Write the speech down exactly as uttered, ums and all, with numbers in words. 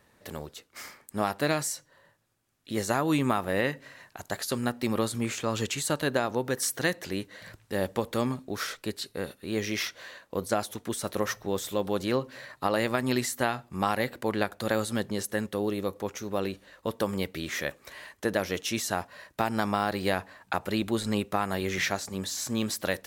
tnúť. No a teraz je zaujímavé, a tak som nad tým rozmýšľal, že či sa teda vôbec stretli potom, už keď Ježiš od zástupu sa trošku oslobodil, ale evanjelista Marek, podľa ktorého sme dnes tento úryvok počúvali, o tom nepíše. Teda, že či sa Panna Mária a príbuzný Pána Ježiša s ním, s ním stretli.